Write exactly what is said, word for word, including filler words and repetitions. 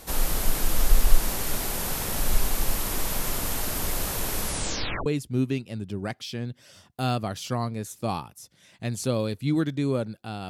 Always moving in the direction of our strongest thoughts. And so if you were to do an uh